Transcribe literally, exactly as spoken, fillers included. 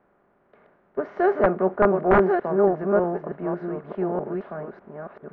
Bruises and broken bones from physical abuse will heal over time.